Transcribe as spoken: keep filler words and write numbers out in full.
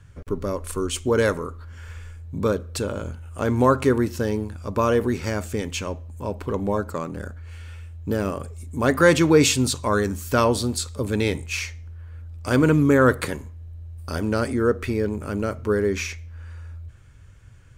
about first, whatever. But uh, I mark everything about every half inch. I'll, I'll put a mark on there. Now, my graduations are in thousandths of an inch. I'm an American. I'm not European. I'm not British.